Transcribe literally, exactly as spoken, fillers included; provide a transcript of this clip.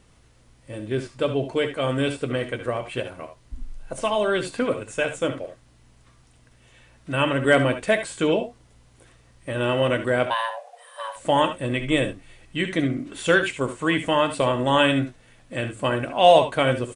and just double click on this to make a drop shadow. That's all there is to it. It's that simple. Now I'm going to grab my text tool, and I want to grab font, and again, you can search for free fonts online and find all kinds of